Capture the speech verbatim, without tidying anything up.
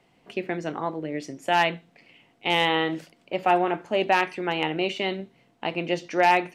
keyframes on all the layers inside. And if I want to play back through my animation, I can just drag